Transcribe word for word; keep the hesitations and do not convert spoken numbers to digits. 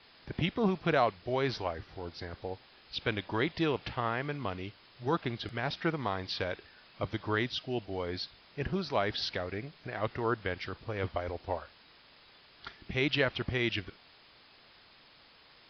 The people who put out Boy's Life, for example, spend a great deal of time and money working to master the mindset of the grade school boys in whose life scouting and outdoor adventure play a vital part. Page after page of the